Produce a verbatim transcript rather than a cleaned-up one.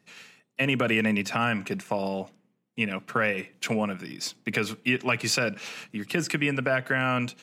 anybody at any time could fall, you know, prey to one of these because it, like you said, your kids could be in the background.